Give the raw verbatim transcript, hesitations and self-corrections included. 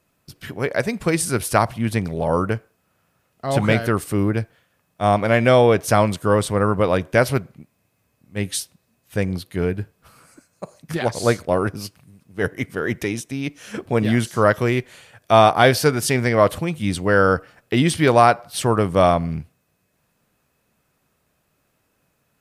I think places have stopped using lard okay. to make their food. Um, and I know it sounds gross or whatever, but like that's what makes things good. like, yes. like lard is very, very tasty when yes. used correctly. Uh, I've said the same thing about Twinkies, where it used to be a lot sort of, um,